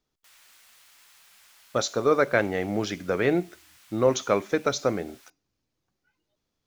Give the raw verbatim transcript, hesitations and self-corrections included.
Pescador de canya i músic de vent, no els cal fer testament.